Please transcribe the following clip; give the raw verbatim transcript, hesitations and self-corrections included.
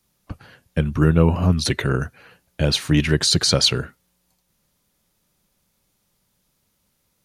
and Bruno Hunziker as Friedrich's successor.